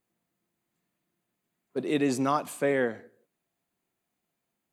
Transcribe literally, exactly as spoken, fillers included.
But it is not fair